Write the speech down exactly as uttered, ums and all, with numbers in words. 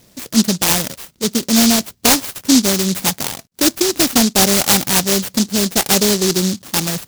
into buy it with the Internet's best converting checkout, fifteen percent better on average compared to other leading commerce